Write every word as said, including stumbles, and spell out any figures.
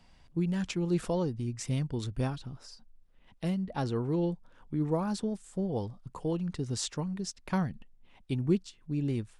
We naturally follow the examples about us, and as a rule, we rise or fall according to the strongest current in which we live.